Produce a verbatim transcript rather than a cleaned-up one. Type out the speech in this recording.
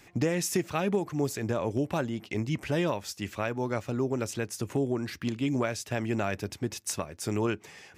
Der S C Freiburg muss in der Europa League in die Playoffs. Die Freiburger verloren das letzte Vorrundenspiel gegen West Ham United mit zwei zu null.